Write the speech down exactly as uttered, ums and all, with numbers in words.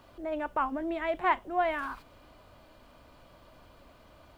ในกระเป๋ามันมี ไอแพด ด้วยอ่ะ